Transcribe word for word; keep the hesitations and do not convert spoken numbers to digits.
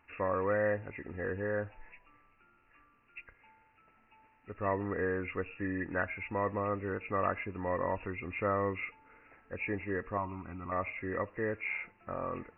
far away, as you can hear here. The problem is with the Nexus Mod Manager, it's not actually the mod authors themselves. It seems to be a problem in the last few updates, and